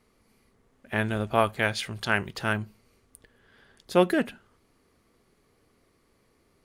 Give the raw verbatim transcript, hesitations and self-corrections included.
and another podcast from time to time. It's all good.